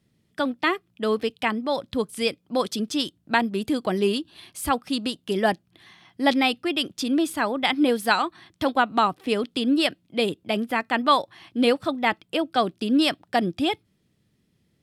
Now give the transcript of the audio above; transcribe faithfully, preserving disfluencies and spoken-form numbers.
Công tác đối với cán bộ thuộc diện Bộ Chính trị, Ban Bí thư quản lý sau khi bị kỷ luật. Lần này quy định chín mươi sáu đã nêu rõ thông qua bỏ phiếu tín nhiệm để đánh giá cán bộ nếu không đạt yêu cầu tín nhiệm cần thiết.